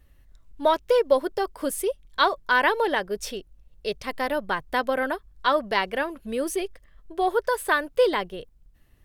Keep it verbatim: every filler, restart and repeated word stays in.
ମତେ ବହୁତ ଖୁସି ଆଉ ଆରାମ ଲାଗୁଛି । ଏଠାକାର ବାତାବରଣ ଆଉ ବ୍ୟାକ୍‌ଗ୍ରାଉଣ୍ଡ୍ ମ୍ୟୁଜିକ୍ ବହୁତ ଶାନ୍ତି ଲାଗେ ।